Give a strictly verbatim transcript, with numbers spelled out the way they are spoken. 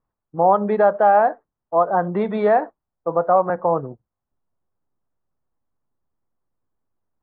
मौन भी रहता है और अंधी भी है। तो बताओ मैं कौन हूँ।